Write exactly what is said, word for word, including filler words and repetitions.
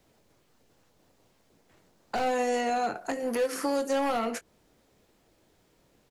哎呀，你别说，今天晚上